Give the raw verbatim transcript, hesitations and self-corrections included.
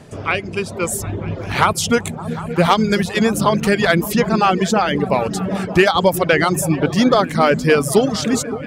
Eigentlich das Herzstück. Wir haben nämlich in den Soundcaddy einen Vier-Kanal-Mischer eingebaut, der aber von der ganzen Bedienbarkeit her so schlicht